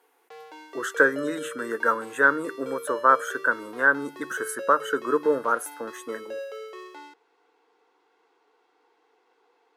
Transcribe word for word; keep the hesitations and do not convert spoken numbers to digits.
Uszczelniliśmy je gałęziami, umocowawszy kamieniami i przysypawszy grubą warstwą śniegu.